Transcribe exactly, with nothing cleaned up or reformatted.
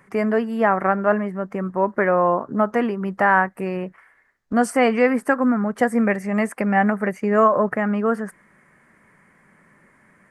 invirtiendo y ahorrando al mismo tiempo, pero no te limita a que, no sé, yo he visto como muchas inversiones que me han ofrecido o que amigos